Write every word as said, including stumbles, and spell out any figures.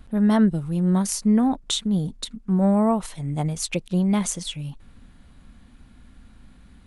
Remember, we must not meet more often than is strictly necessary.